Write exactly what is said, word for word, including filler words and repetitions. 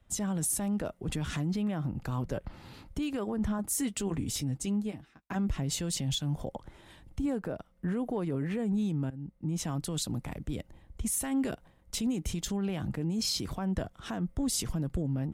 加了三个我觉得含金量很高的。第一个问他自助旅行的经验，安排休闲生活。第二个，如果有任意门，你想要做什么改变？第三个，请你提出两个你喜欢的和不喜欢的部门，